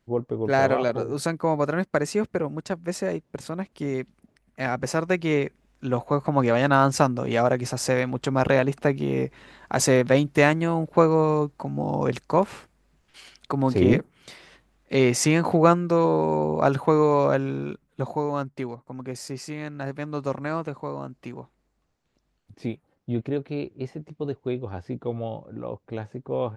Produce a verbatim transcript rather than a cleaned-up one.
golpe, golpe Claro, claro, abajo. usan como patrones parecidos, pero muchas veces hay personas que, eh, a pesar de que los juegos como que vayan avanzando y ahora quizás se ve mucho más realista que hace veinte años un juego como el C O F, como que Sí, eh, siguen jugando al juego, al- los juegos antiguos, como que si siguen viendo torneos de juegos antiguos. sí. Yo creo que ese tipo de juegos, así como los clásicos